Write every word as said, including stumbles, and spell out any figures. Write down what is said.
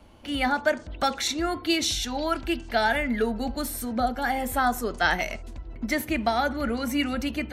कि यहाँ पर पक्षियों के शोर के कारण लोगों को सुबह का एहसास होता है, जिसके बाद वो रोजी रोटी की